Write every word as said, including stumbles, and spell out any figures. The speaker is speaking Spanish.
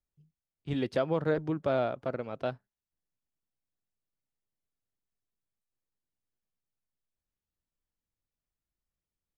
Y le echamos Red Bull para rematar.